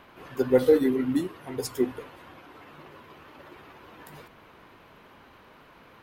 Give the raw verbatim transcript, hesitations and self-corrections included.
the better you will be understood.